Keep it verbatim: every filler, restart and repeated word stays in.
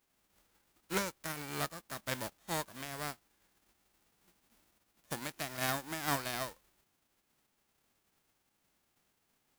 เลิกกันแล้วก็กลับไปบอกพ่อกับแม่ว่าผมไม่แต่งแล้วไม่เอาแล้ว